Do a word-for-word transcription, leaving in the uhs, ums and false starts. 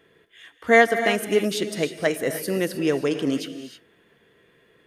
Prayers of thanksgiving should take place as soon as we awaken each